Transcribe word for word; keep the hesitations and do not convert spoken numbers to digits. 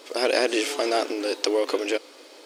How, how did you find that in the, the World Cup in general?